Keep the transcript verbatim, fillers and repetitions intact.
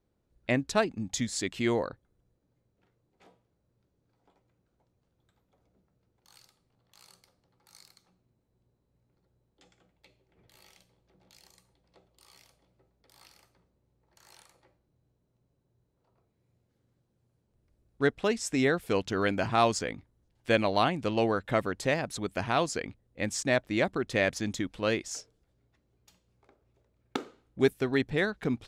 and tighten to secure. Replace the air filter in the housing. Then align the lower cover tabs with the housing and snap the upper tabs into place. With the repair complete,